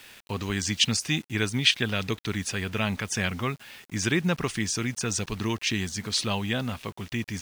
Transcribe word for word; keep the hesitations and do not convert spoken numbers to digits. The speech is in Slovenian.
O dvojezičnosti je razmišljala doktorica Jadranka Cergol, izredna profesorica za področje jezikoslovja na Fakulteti